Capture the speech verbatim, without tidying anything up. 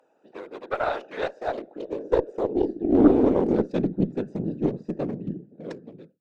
Vidéo de déballage du R C A Liquid Z cent dix du Renault Classe A Liquid Z cent dix du R C A Mobile.